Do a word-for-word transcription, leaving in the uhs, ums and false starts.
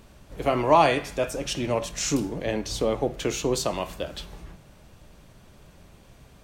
if I'm right, that's actually not true, and so I hope to show some of that.